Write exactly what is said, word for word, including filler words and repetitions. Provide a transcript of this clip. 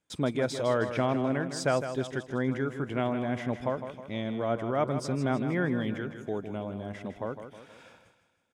So my guests are John Leonard, South District Ranger for Denali National Park, and Roger Robinson, Mountaineering Ranger for Denali National Park.